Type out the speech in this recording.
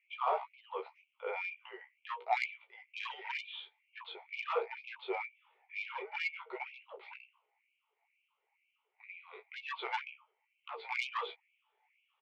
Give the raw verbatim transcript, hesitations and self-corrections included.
Ja, tuurlijk. Eh, nu, dat eigen zelf is, dat ze wielen en dat ze heel eigen kunnen opvliegen. Weet je wat ze weten? Dat is niet was.